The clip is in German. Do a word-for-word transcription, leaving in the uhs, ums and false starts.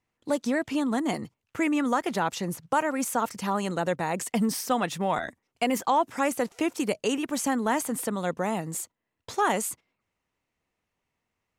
Like European linen, premium luggage options, buttery soft Italian leather bags, and so much more. And is all priced at fifty to eighty percent less than similar brands. Plus,